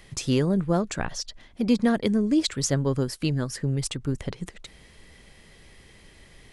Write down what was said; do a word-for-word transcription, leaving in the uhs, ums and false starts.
Teal and well-dressed, and did not in the least resemble those females whom Mister Booth had hitherto